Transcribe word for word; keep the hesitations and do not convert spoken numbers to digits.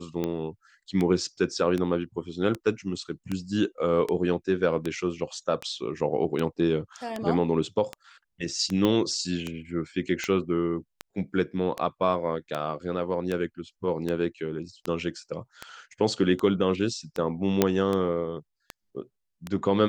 dont, qui m'auraient peut-être servi dans ma vie professionnelle, peut-être je me serais plus dit euh, orienté vers des choses genre STAPS, genre orienté euh, Carrément. vraiment dans le sport. Et sinon, si je fais quelque chose de complètement à part, hein, qui n'a rien à voir ni avec le sport, ni avec euh, les études d'ingé, et cetera, je pense que l'école d'ingé, c'était un bon moyen euh, de quand même